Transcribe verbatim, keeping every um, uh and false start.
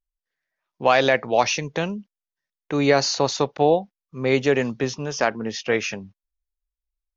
While at Washington, Tuiasosopo majored in business administration.